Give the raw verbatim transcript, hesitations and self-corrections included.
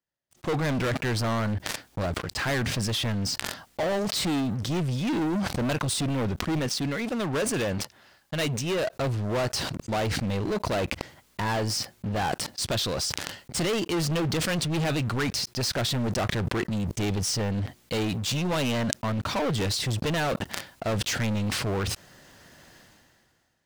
program directors on, we'll have retired physicians, all to give you, the medical student or the pre-med student or even the resident, an idea of what life may look like as that specialist. Today is no different. We have a great discussion with Doctor Brittany Davidson, a G Y N oncologist who's been out of training for